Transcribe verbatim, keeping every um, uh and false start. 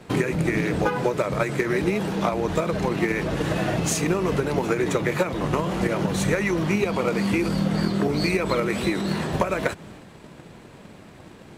Que hay que votar, hay que venir a votar porque si no, no tenemos derecho a quejarnos, ¿no? Digamos, si hay un día para elegir, un día para elegir, para castigar.